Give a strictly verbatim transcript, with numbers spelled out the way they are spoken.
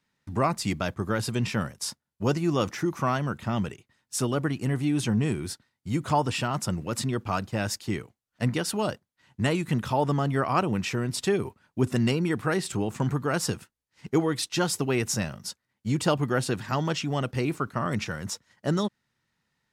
Brought to you by Progressive Insurance. Whether you love true crime or comedy, celebrity interviews or news, you call the shots on what's in your podcast queue. And guess what? Now you can call them on your auto insurance too with the Name Your Price tool from Progressive. It works just the way it sounds. You tell Progressive how much you want to pay for car insurance, and they'll...